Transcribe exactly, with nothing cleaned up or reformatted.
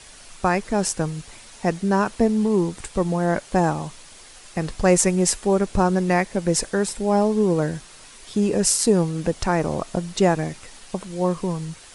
by custom, had not been moved from where it fell, and placing his foot upon the neck of his erstwhile ruler, he assumed the title of Jeddak of Warhun.